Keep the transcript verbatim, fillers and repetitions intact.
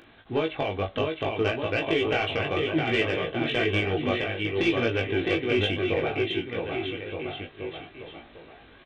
Vagy hallgattattak le a vetélytársakat, ügyvédeket, újságírókat, cégvezetőket, és így tovább.